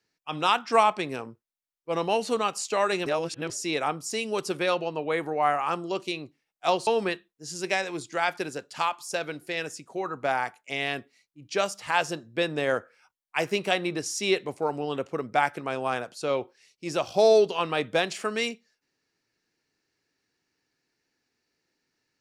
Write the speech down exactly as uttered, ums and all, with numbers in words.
I'm not dropping him, but I'm also not starting him. Let's see it. I'm seeing what's available on the waiver wire. I'm looking elsewhere. This is a guy that was drafted as a top seven fantasy quarterback, and he just hasn't been there. I think I need to see it before I'm willing to put him back in my lineup. So he's a hold on my bench for me.